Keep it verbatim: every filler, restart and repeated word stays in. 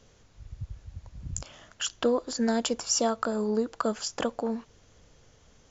что значит всякая улыбка в строку